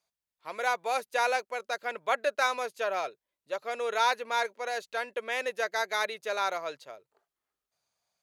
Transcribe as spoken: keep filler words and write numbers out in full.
हमरा बस चालक पर तखन बड्ड तामस चढ़ल जखन ओ राजमार्ग पर स्टंटमैन जकाँ गाड़ी चला रहल छल।